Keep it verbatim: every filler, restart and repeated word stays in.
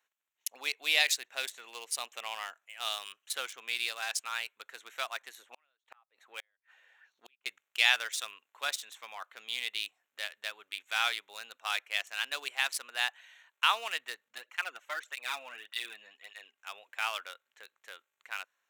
we we actually posted a little something on our um, social media last night because we felt like this is one of those topics where we could gather some questions from our community that that would be valuable in the podcast. And I know we have some of that. I wanted to the kind of the first thing I wanted to do, and then and then I want Kyler to to, to kind of